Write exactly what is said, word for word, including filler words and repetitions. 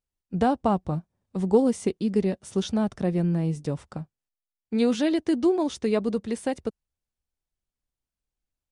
Да, папа, в голосе Игоря слышна откровенная издевка. Неужели ты думал, что я буду плясать под...